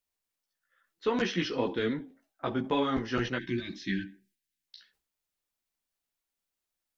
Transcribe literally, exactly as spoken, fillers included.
Co myślisz o tym, aby połę wziąć na kolację?